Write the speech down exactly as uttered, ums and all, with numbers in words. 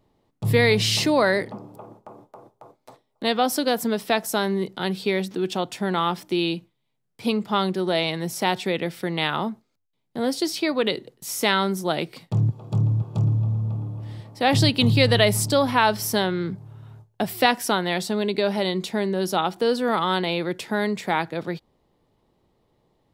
very short. And I've also got some effects on, on here, which I'll turn off the ping pong delay and the saturator for now. And let's just hear what it sounds like. So actually you can hear that I still have some effects on there, so I'm going to go ahead and turn those off. Those are on a return track over here.